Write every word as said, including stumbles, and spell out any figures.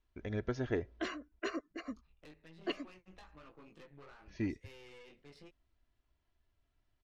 En el P S G. El P S G cuenta, bueno, con tres Sí. volantes. Eh, el P S G